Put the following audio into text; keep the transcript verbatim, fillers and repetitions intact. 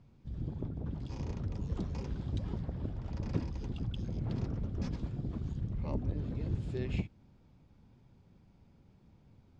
Problem is, you get fish.